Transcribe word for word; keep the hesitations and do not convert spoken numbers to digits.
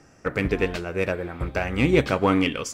de repente de la ladera de la montaña y acabó en el océano.